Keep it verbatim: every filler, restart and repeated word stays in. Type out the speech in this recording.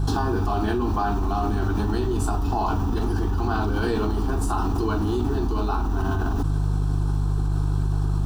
ใช่แต่ตอนนี้โรงพยาบาลของเราเนี่ยมันยังไม่มีซัพพอร์ตอย่างอื่นเข้ามาเลยเรามีแค่สามตัวนี้ที่เป็นตัวหลักนะ